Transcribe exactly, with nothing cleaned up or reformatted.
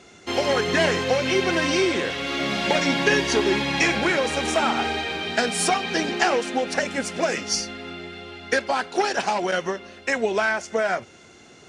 or a day or even a year, but eventually it will subside and something else will take its place. If I quit, however, it will last forever.